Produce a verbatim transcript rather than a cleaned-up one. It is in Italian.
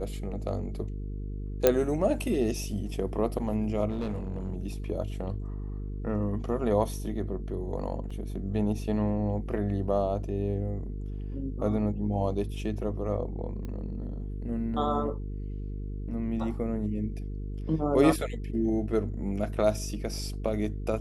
piacciono tanto. Cioè, le lumache sì, cioè, ho provato a mangiarle, non, non mi dispiacciono. Eh, però le ostriche proprio no, cioè, sebbene siano prelibate, eh, vadano di moda, eccetera, però boh, non, Ah, non- non mi dicono niente. no, Poi io no. sono più per una classica spaghettata